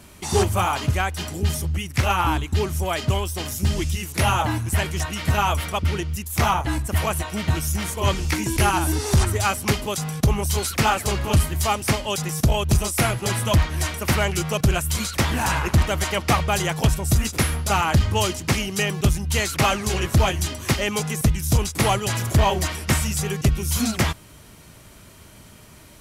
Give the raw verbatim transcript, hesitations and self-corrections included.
Va, les gars qui grouvent sur beat gras, les Gaulois et dansent dans le zoo et kiffent grave. Le style que je vis grave, pas pour les petites frappes. Ça froisse et coupe le souffle comme une crise d'as. C'est as mon pote, comment on se place dans le poste. Les femmes sont hautes et se frottent aux enceintes non-stop. Ça flingue le top de la street. Écoute avec un pare-balles et accroche ton slip. Bad boy, tu brilles même dans une caisse balourd. Les voyous aiment encaisser du son de poids lourd, tu crois où? Ici c'est le ghetto zoo.